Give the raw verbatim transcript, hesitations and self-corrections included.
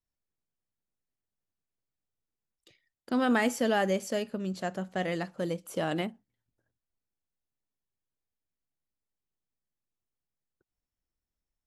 Come mai solo adesso hai cominciato a fare la collezione?